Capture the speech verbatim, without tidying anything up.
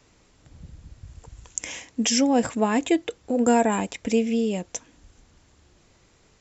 джой хватит угорать привет